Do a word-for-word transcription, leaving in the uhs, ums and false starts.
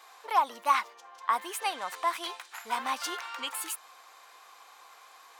Realidad. À Disneyland Paris, la magie n'existe